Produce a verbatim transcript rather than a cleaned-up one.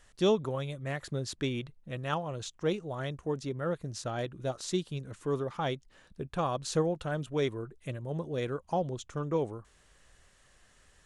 still going at maximum speed and now on a straight line towards the American side without seeking a further height, the Taube several times wavered and a moment later almost turned over.